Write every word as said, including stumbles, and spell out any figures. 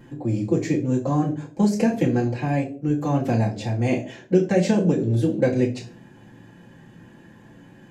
Quý của chuyện nuôi con, podcast về mang thai, nuôi con và làm cha mẹ, được tài trợ bởi ứng dụng đặt lịch